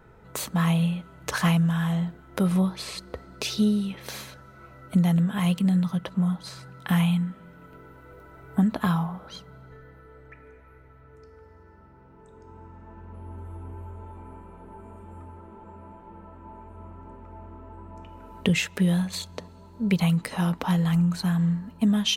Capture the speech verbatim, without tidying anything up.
zwei, dreimal bewusst tief in deinem eigenen Rhythmus ein und aus. Du spürst, wie dein Körper langsam immer